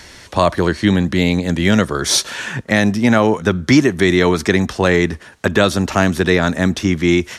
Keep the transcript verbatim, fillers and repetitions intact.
popular human being in the universe. And, you know, the Beat It video was getting played a dozen times a day on M T V.